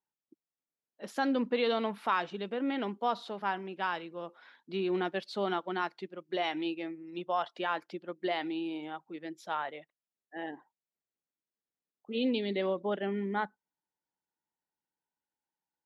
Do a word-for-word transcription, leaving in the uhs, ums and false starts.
Essendo un periodo non facile per me, non posso farmi carico di una persona con altri problemi, che mi porti altri problemi a cui pensare. Eh. Quindi mi devo porre un a